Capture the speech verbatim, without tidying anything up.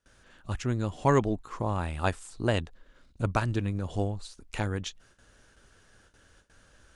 Uttering a horrible cry, I fled, abandoning the horse, the carriage,